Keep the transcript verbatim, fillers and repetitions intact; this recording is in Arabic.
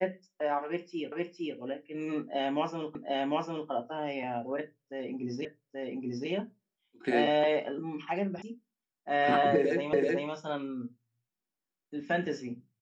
عربية كتير عربية كتير ولكن آه، معظم آه، معظم اللي قرأتها هي روايات آه، إنجليزية آه، إنجليزية اوكي. آه، الحاجات بحثي آه، زي ما- زي مثلا الفانتزي